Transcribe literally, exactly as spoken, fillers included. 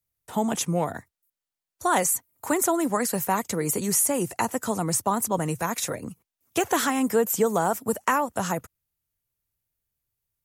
so much more. Plus, Quince only works with factories that use safe, ethical, and responsible manufacturing. Get the high-end goods you'll love without the high